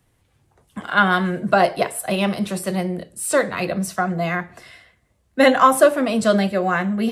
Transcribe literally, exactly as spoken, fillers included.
Um, but yes, I am interested in certain items from there. Then also from Angel Naked One, we